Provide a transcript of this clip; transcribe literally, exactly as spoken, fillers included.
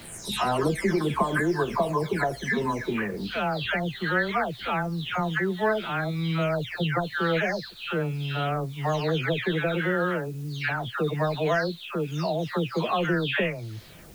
Uh, let's begin with Tom Brevoort. Tom, welcome back to Gray Martin Lane. Uh, thank you very much. I'm Tom Brevoort. I'm uh, conductor of X and uh, Marvel executive editor and master of the Marvel Arts and all sorts of other things.